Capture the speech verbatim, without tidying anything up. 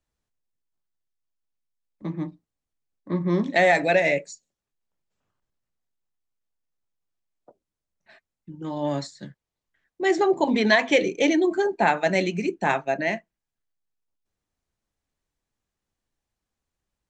Uhum. Uhum. É, agora é X. Nossa. Mas vamos combinar que ele, ele não cantava, né? Ele gritava, né?